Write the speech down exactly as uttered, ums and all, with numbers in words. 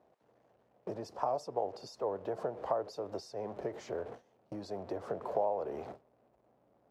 It is possible to store different parts of the same picture using different quality.